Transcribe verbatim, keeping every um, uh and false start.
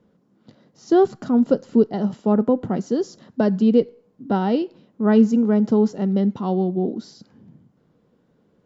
served comfort food at affordable prices but did it by rising rentals and manpower woes